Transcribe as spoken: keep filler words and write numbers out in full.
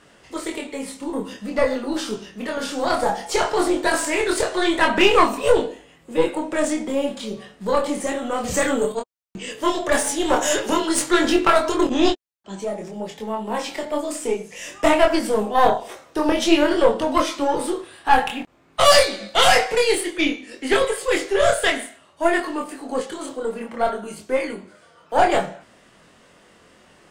Você quer ter isso tudo, vida de luxo, vida luxuosa, se aposentar cedo, se aposentar bem novinho? Vem com o presidente, vote zero nove zero nove. Vamos pra cima, vamos expandir para todo mundo. Rapaziada, eu vou mostrar uma mágica pra vocês. Pega a visão, ó. Tô mediano não, tô gostoso aqui. Ai, ai, príncipe, joga suas tranças. Olha como eu fico gostoso quando eu viro pro lado do espelho. Olha.